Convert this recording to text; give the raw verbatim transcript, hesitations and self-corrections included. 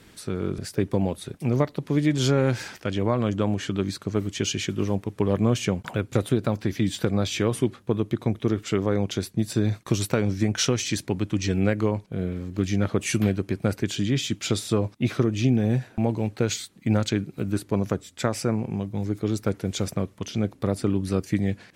z, z tej pomocy. No warto powiedzieć, że ta działalność domu środowiskowego cieszy się dużą popularnością. Pracuje tam w tej chwili czternaście osób, pod opieką których przebywają uczestnicy. Korzystają w większości z pobytu dziennego w godzinach od siódmej do piętnastej trzydzieści, przez co ich rodziny mogą też inaczej dysponować czasem, mogą wykorzystać ten czas na odpoczynek, pracę lub załatwienie